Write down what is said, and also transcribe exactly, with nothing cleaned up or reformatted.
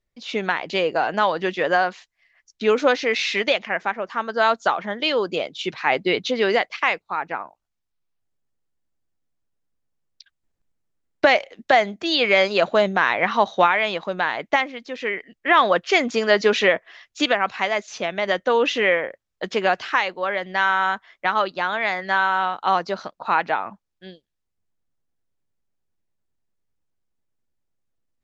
去买这个，那我就觉得，比如说是十点开始发售，他们都要早上六点去排队，这就有点太夸张了。本本地人也会买，然后华人也会买，但是就是让我震惊的就是，基本上排在前面的都是呃这个泰国人呐、然后洋人呐、哦，就很夸张。嗯